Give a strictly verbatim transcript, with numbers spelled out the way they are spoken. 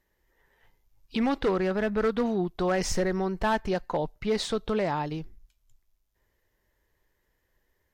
I motori avrebbero dovuto essere montati a coppie sotto le ali.